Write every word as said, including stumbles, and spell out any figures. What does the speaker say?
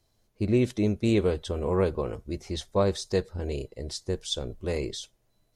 He lived in Beaverton, Oregon with his wife Stephanie and stepson Blaze.